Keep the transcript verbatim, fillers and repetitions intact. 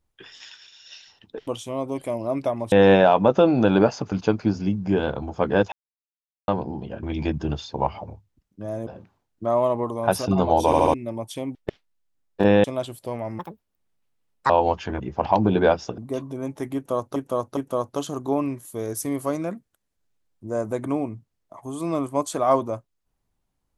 برشلونه دول كانوا من امتع الماتشات. آه، عامة اللي بيحصل في الشامبيونز ليج آه، مفاجآت يعني جميل جدا الصراحة. يعني لا، وانا برضه انا حاسس ان بصراحه الموضوع ماتشين ماتشين آه، اللي انا شفتهم عامه اه ماتش جميل، فرحان باللي بيحصل. بجد. ان انت تجيب تلتاشر تلتاشر جون في سيمي فاينل، ده ده جنون. خصوصا إن في ماتش العوده